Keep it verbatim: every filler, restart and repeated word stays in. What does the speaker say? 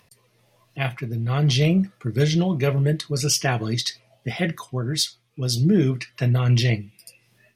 After the Nanjing Provisional Government was established, the headquarters was moved to Nanjing.